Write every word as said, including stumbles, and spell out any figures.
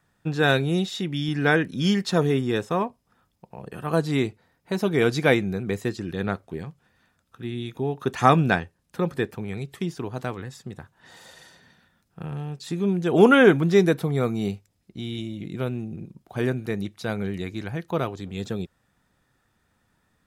위원장이 십이 일 날 이 일차 회의에서 여러 가지 해석의 여지가 있는 메시지를 내놨고요. 그리고 그 다음 날 트럼프 대통령이 트윗으로 화답을 했습니다. 어, 지금 이제 오늘 문재인 대통령이 이 이런 관련된 입장을 얘기를 할 거라고 지금 예정이.